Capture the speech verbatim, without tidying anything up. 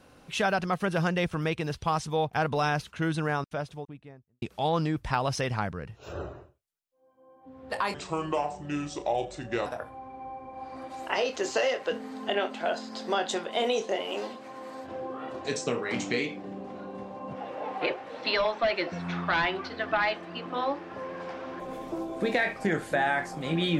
Shout out to my friends at Hyundai for making this possible. I had a blast cruising around the festival weekend. The all-new Palisade Hybrid. I turned off news altogether. I hate to say it, but I don't trust much of anything. It's the rage bait. It feels like it's trying to divide people. If we got clear facts, maybe